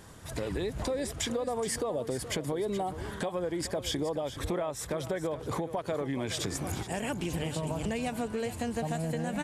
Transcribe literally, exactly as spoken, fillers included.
Wtedy to jest przygoda wojskowa, to jest przedwojenna, kawaleryjska przygoda, która z każdego chłopaka robi mężczyznę. Robi wrażenie. No ja w ogóle jestem zafascynowany.